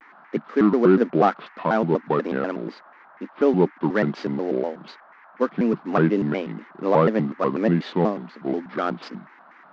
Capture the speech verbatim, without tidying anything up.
They cleared away the blocks piled up by the animals, and filled up the rents in the walls, working with might and main, enlivened by the many songs of old Johnson.